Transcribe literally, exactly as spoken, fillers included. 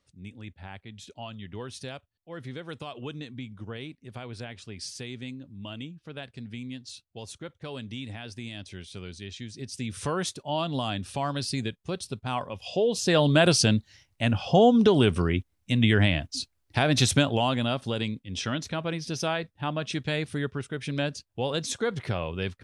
neatly packaged on your doorstep. Or if you've ever thought, wouldn't it be great if I was actually saving money for that convenience? Well, Scriptco indeed has the answers to those issues. It's the first online pharmacy that puts the power of wholesale medicine and home delivery into your hands. Haven't you spent long enough letting insurance companies decide how much you pay for your prescription meds? Well, at Scriptco, they've